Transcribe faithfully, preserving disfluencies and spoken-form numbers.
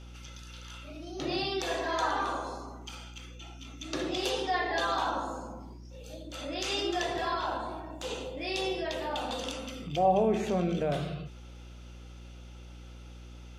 Ring the dogs. Ring the dogs. Ring the dogs. Ring the dogs. बहुत सुंदर।